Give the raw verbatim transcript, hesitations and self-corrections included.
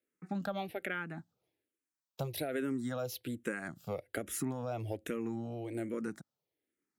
Japonka mám fakt ráda. Tam třeba v jednom díle spíte v kapsulovém hotelu nebo jdete